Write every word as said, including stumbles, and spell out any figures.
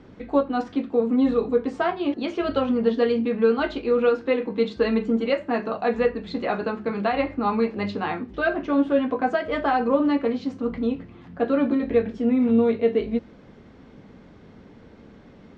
Код на скидку внизу в описании. Если вы тоже не дождались Библию ночи и уже успели купить что-нибудь интересное, то обязательно пишите об этом в комментариях. Ну а мы начинаем. Что я хочу вам сегодня показать, это огромное количество книг, которые были приобретены мной этой